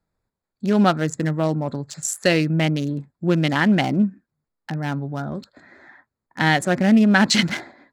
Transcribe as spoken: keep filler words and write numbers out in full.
Your mother has been a role model to so many women and men around the world, uh, so I can only imagine